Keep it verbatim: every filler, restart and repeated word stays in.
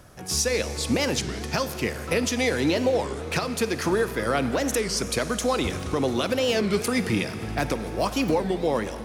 Sales, management, healthcare, engineering, and more. Come to the Career Fair on Wednesday, September twentieth from eleven a.m. to three p.m. at the Milwaukee War Memorial.